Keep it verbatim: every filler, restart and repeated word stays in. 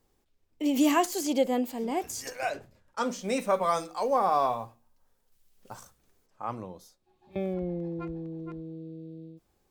Wie, wie hast du sie dir denn verletzt? Am Schneeverbrannt. Aua. Ach, harmlos.